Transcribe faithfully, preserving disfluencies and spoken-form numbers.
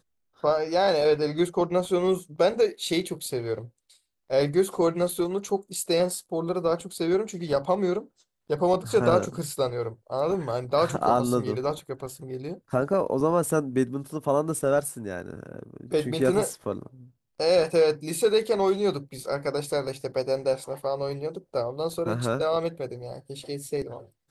Fa- Yani evet, el göz koordinasyonunuz, ben de şeyi çok seviyorum. El göz koordinasyonunu çok isteyen sporları daha çok seviyorum çünkü yapamıyorum. Yapamadıkça daha çok hırslanıyorum. Anladın mı? Hani daha çok yapasım Anladım. geliyor, daha çok yapasım geliyor. Kanka o zaman sen badminton'u falan da seversin yani. Çünkü yakın Badminton'ı, spor. evet evet, lisedeyken oynuyorduk biz arkadaşlarla, işte beden dersine falan oynuyorduk da ondan sonra hiç Aha. devam etmedim yani. Keşke etseydim ama.